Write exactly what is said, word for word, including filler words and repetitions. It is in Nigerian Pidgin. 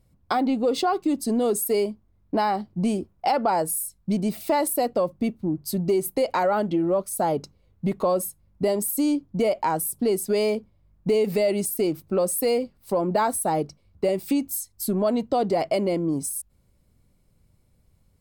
And e go shock you to know say na the Egbers be the first set of people to dey stay around the rock side because dem see there as place wey dey very safe, plus say from that side dem fit to monitor their enemies.